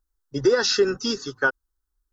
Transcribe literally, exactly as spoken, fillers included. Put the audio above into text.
l'idea scientifica